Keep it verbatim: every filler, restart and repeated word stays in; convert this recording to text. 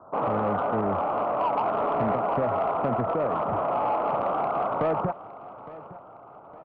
There's the conductor centre stage. Third